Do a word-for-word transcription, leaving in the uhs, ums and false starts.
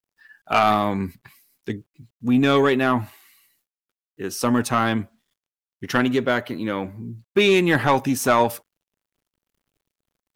Um, the, we know right now it's summertime. You're trying to get back and, you know, be in your healthy self.